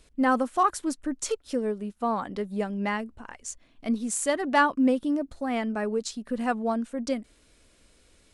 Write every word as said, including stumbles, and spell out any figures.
Now the fox was particularly fond of young magpies, and he set about making a plan by which he could have one for dinner.